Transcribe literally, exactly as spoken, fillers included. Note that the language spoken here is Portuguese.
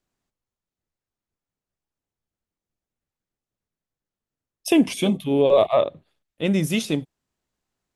cem por cento há- há- ainda existem